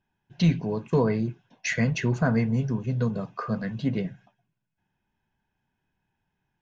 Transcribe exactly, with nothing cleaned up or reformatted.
帝国作为全球范围民主运动的可能地点。